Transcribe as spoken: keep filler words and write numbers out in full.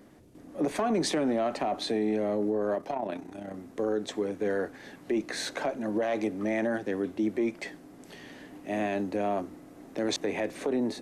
The findings during the autopsy uh, were appalling. Uh, birds with their beaks cut in a ragged manner. They were debeaked, and uh, there was, they had foot in,